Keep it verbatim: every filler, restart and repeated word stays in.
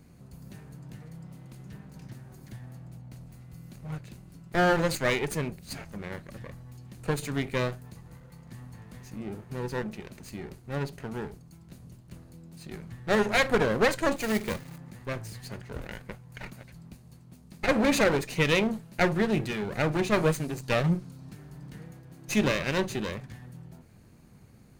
What? Oh, that's right. It's in South America. Okay. Costa Rica. It's you. No, it's Argentina. It's you. No, it's Peru. It's you. No, it's Ecuador. Where's Costa Rica? That's Central America. God. I wish I was kidding. I really do. I wish I wasn't this dumb. Chile. I know Chile.